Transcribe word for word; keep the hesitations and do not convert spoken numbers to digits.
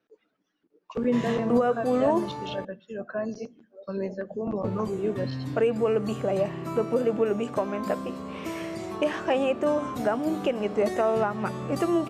kuba indahemuka byanahesheje agaciro kandi nkomeza kuba umuntu wiyubashye. Ribu lebih lah ya, dua puluh ribu lebih komen, tapi ya kayaknya itu nggak mungkin gitu ya terlalu lama. Itu mungkin